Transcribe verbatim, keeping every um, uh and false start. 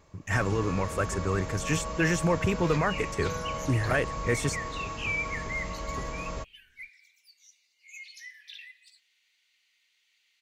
have a little bit more flexibility because just there's just more people to market to, yeah. right? It's just.